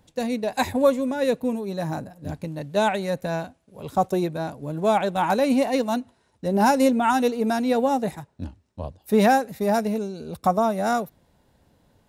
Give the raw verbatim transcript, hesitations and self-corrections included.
المجتهد أحوج ما يكون إلى هذا، لكن الداعية والخطيب والواعظ عليه أيضا، لأن هذه المعاني الإيمانية واضحة. نعم واضح في في هذه القضايا.